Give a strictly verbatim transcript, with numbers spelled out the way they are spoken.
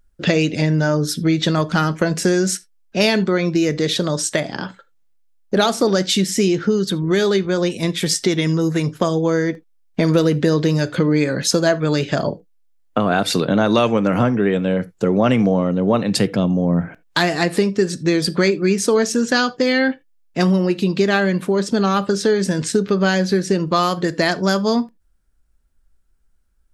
participate in those regional conferences and bring the additional staff. It also lets you see who's really, really interested in moving forward and really building a career. So that really helped. Oh, absolutely. And I love when they're hungry and they're they're wanting more and they're wanting to take on more. I, I think there's, there's great resources out there. And when we can get our enforcement officers and supervisors involved at that level,